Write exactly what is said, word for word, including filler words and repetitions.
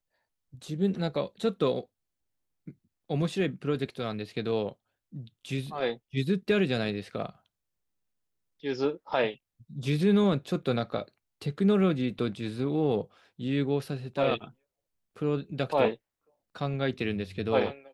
自分、なんか、ちょっとお面白いプロジェクトなんですけど、数珠、はい。数珠ってあるじゃないですか。ゆず、はい。数珠のちょっとなんか、テクノロジーと数珠を融合させたはい。プロダクトをはい。考えてるんですけど、はい。